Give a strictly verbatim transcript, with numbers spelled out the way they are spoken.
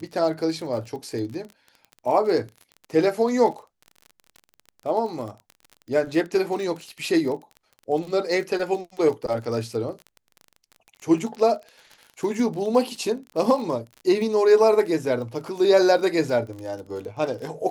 Bir tane arkadaşım var çok sevdiğim. Abi telefon yok. Tamam mı? Yani cep telefonu yok, hiçbir şey yok. Onların ev telefonu da yoktu arkadaşlarım. Çocukla çocuğu bulmak için, tamam mı? Evin oralarda gezerdim. Takıldığı yerlerde gezerdim yani böyle. Hani o